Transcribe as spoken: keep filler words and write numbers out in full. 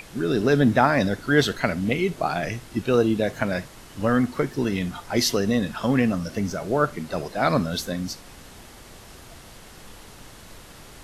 really live and die, and their careers are kind of made by the ability to kind of learn quickly and isolate in and hone in on the things that work and double down on those things.